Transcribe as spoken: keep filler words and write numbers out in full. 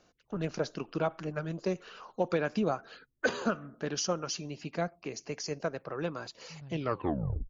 una infraestructura plenamente operativa, pero eso no significa que esté exenta de problemas. En la